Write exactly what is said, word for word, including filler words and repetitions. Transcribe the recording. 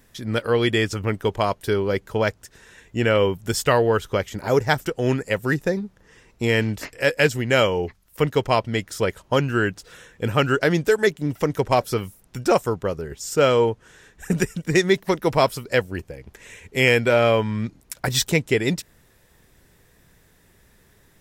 in the early days of Funko Pop to like collect, you know, the Star Wars collection, I would have to own everything. And as we know, Funko Pop makes like hundreds and hundreds. I mean, they're making Funko Pops of the Duffer Brothers. So they make Funko Pops of everything. And um, I just can't get into